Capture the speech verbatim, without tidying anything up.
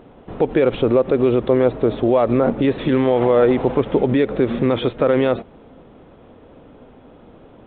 Po pierwsze dlatego, że to miasto jest ładne, jest filmowe i po prostu obiektyw nasze Stare Miasto